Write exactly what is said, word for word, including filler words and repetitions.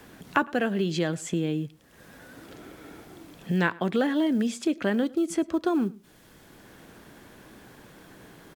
a prohlížel si jej. Na odlehlém místě klenotnice potom